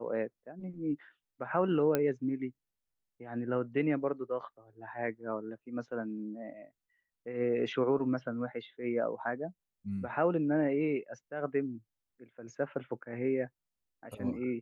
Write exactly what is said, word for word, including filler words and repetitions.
أوقات، يعني باحاول اللي هو إيه يا زميلي، يعني لو الدنيا برضه ضاغطة والّا حاجة والّا في مثلًا آآ شعور مثلًا وِحِش فيّا أو حاجة، إمم. باحاول إن أنا إيه، أستخدم الفلسفة الفكاهية عشان آه. إيه،